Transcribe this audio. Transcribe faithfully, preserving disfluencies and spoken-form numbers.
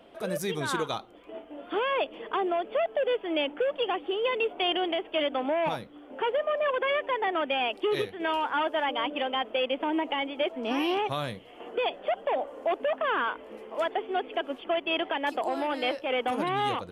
かね、随分後ろが。はい、あのちょっとですね、空気がひんやりしているんですけれども、はい、風もね穏やかなので休日の青空が広がっている、そんな感じですね。はい、でちょっと音が私の近く聞こえているかなと思うんですけれども、